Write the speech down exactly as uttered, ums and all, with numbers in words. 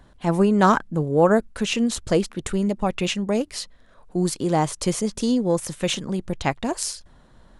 Have we not the water cushions placed between the partition breaks, whose elasticity will sufficiently protect us?